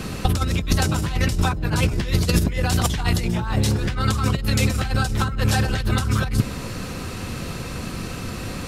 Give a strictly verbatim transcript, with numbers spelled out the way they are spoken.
Aufkommen gibt es einfach einen Fakt, denn eigentlich ist mir das auch scheißegal. Ich bin immer noch am Rätsel, mir gefällt was Kram, denn leider Leute machen Praxis.